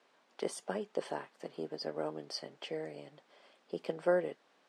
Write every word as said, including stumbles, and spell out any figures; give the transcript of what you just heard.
Despite the fact that he was a Roman centurion, he converted